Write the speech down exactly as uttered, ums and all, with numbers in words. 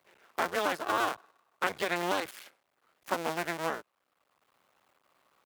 I realize, ah, I'm getting life from the living word.